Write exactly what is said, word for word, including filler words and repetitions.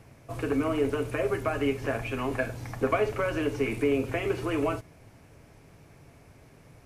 To the millions unfavored by the exceptional, yes. The vice presidency being famously once